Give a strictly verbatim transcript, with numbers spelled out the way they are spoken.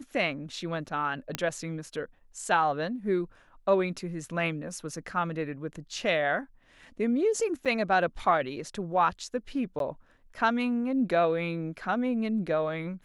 thing," she went on, addressing Mister Salvin, who, owing to his lameness, was accommodated with a chair. "The amusing thing about a party is to watch the people, coming and going, coming and going.